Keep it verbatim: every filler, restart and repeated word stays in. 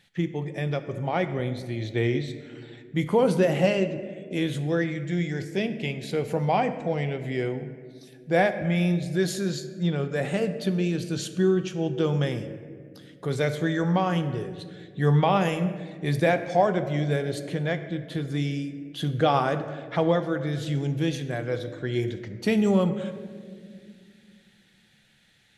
people end up with migraines these days because the head is where you do your thinking. So from my point of view, that means this is, you know, the head to me is the spiritual domain, because that's where your mind is. Your mind is that part of you that is connected to the to God, however it is you envision that, as a creative continuum,